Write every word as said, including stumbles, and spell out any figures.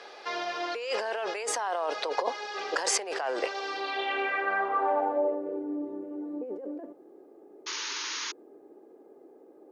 बेघर और बेसहारा औरतों को घर से निकाल दे।